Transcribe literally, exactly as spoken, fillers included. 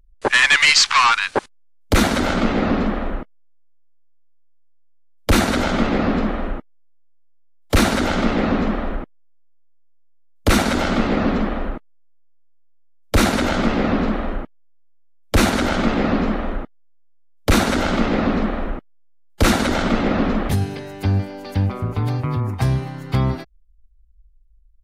Enemy spotted.